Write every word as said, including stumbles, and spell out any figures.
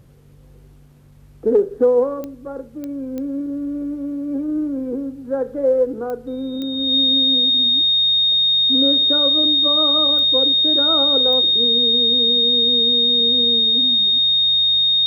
कि सोमवर्ती जगे नदी निसवन बार पंचरालखी